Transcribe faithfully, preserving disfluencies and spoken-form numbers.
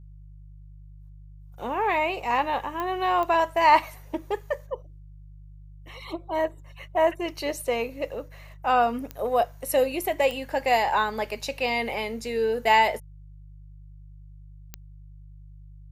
All right. I don't I don't know about that. That's that's interesting. Um, what? So you said that you cook a um like a chicken and do that.